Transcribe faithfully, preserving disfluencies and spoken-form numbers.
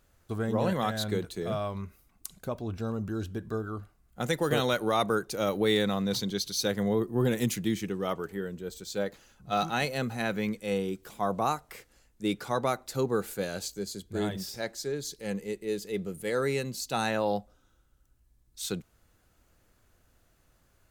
Pennsylvania. Rolling Rock's and, good too. Um, a couple of German beers, Bitburger. I think we're going to let Robert uh, weigh in on this in just a second. We're, we're going to introduce you to Robert here in just a sec. Uh, I am having a Karbach, the Karbachtoberfest. This is brewed nice. in Texas, and it is a Bavarian-style. So